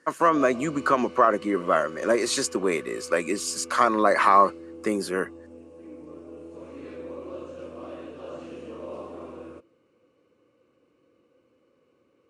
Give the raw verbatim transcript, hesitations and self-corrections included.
from, like, you become a product of your environment. Like, it's just the way it is. Like, it's just kind of like how things are.